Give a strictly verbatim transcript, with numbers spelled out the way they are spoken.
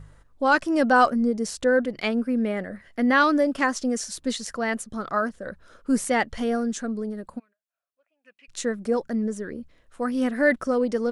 walking about in a disturbed and angry manner, and now and then casting a suspicious glance upon Arthur, who sat pale and trembling in a corner, looking the picture of guilt and misery, for he had heard Chloe deliver